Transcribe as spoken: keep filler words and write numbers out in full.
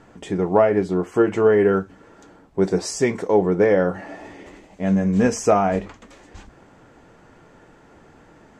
To the right is the refrigerator with a sink over there. And then this side